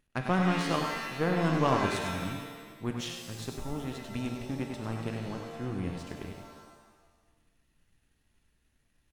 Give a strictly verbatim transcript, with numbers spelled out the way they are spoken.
I find myself very unwell this morning, which I suppose is to be imputed to my getting wet through yesterday.